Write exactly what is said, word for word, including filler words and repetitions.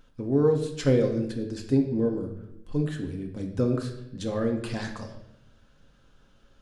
The words trailed into a distinct murmur, punctuated by Dunk's jarring cackle.